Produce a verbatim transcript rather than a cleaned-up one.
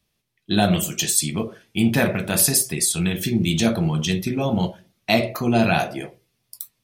L'anno successivo interpreta se stesso nel film di Giacomo Gentilomo "Ecco la radio".